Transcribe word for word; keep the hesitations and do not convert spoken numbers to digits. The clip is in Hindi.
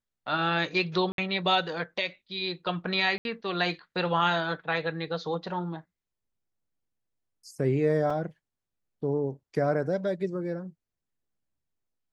अ, एक दो महीने बाद टेक की कंपनी आएगी तो लाइक फिर वहां ट्राई करने का सोच रहा हूँ मैं। सही है यार। तो क्या रहता है पैकेज वगैरह?